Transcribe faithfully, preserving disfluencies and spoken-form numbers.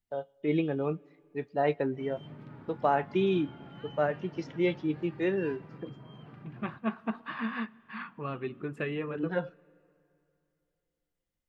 Feeling alone reply कर दिया। तो पार्टी तो पार्टी किस लिए की थी फिर? वाह बिल्कुल सही है मतलब। मतलब